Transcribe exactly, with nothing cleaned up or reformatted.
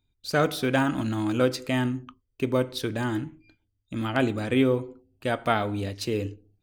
South Sudan onongo loc keken ki bot Sudan i mwaka alip aryo ki apar wiye acel.